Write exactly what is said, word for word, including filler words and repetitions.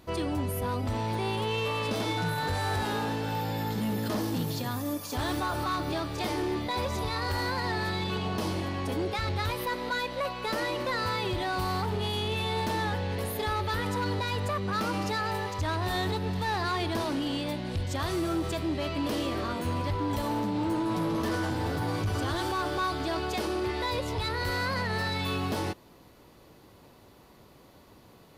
chung sông đi đừng không biết chờ chờ bao bao dọc chân tới trái chân ca cái sắp mai plek cái cái rồi nghe sầu ba trong tay chấp áo chờ chờ rất vơi rồi nghe chờ luôn chân về cái này hỏi rất đông chờ bao bao dọc chân tới trái